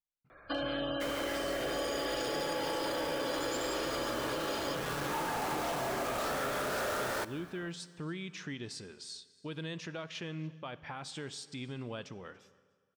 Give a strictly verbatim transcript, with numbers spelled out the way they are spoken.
Luther's Three Treatises, with an introduction by Pastor Stephen Wedgeworth.